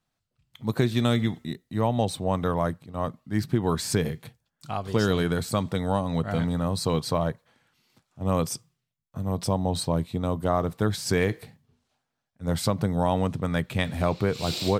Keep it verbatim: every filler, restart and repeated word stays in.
because, you know, you you almost wonder, like, you know, these people are sick. Obviously. Clearly, there's something wrong with right. them, you know. So it's like, I know it's, I know it's almost like, you know, God, if they're sick and there's something wrong with them and they can't help it, like, what